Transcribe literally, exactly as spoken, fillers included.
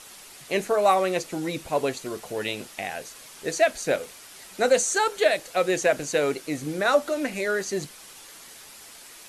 and for allowing us to republish the recording as this episode. Now, the subject of this episode is Malcolm Harris's